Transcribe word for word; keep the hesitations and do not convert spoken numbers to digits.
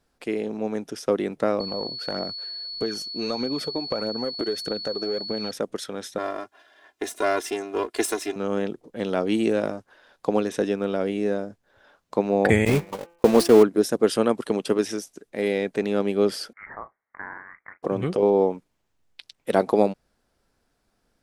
qué momento está orientado, ¿no? O sea, pues no me gusta compararme, pero es tratar de ver, bueno, esa persona está, está haciendo, qué está haciendo en, en la vida, cómo le está yendo en la vida, cómo, Ok. cómo se volvió esta persona, porque muchas veces eh, he tenido amigos Ujú. pronto eran como